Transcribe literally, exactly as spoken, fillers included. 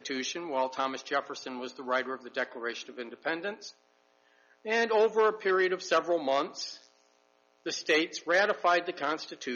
Constitution while Thomas Jefferson was the writer of the Declaration of Independence. And over a period of several months, the states ratified the Constitution